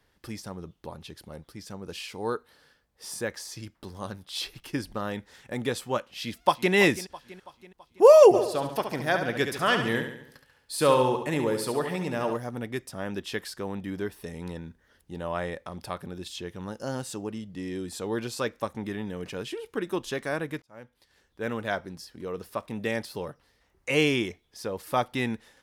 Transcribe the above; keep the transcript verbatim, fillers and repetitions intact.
Please tell me the blonde chick's mine. Please tell me the short, sexy blonde chick is mine. And guess what? She fucking is. Woo! So I'm fucking having a good time here. So anyway, so we're hanging out. We're having a good time. The chicks go and do their thing. And, you know, I, I'm talking to this chick. I'm like, uh, so what do you do? So we're just like fucking getting to know each other. She was a pretty cool chick. I had a good time. Then what happens? We go to the fucking dance floor. Hey, so fucking